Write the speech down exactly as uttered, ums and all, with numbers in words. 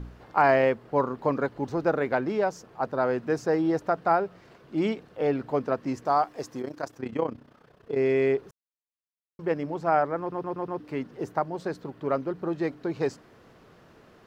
eh, por, con recursos de regalías a través de C I estatal y el contratista Steven Castrillón. Eh, venimos a dar la nota no, no, no, que estamos estructurando el proyecto y gestionando